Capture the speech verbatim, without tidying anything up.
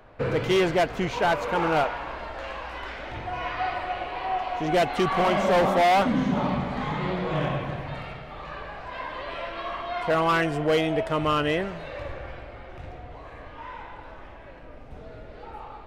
Nakia's got two shots coming up. She's got two points so far. Caroline's waiting to come on in.